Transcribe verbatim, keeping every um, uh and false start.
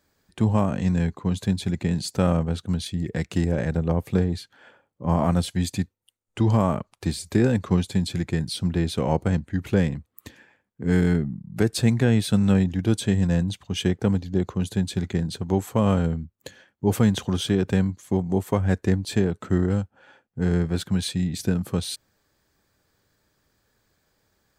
Du har en, øh, kunstig intelligens, der, hvad skal man sige, agerer Ada Lovelace. Og Anders Wistig, du har decideret en kunstig intelligens, som læser op af en byplan. Øh, hvad tænker I så, når I lytter til hinandens projekter med de der kunstige intelligenser? Hvorfor, øh, hvorfor introducere dem? For, hvorfor have dem til at køre, øh, hvad skal man sige, i stedet for